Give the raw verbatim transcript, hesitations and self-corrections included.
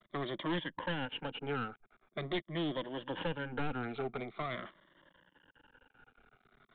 There was a terrific crash much nearer, and Dick knew that it was the Southern batteries opening fire.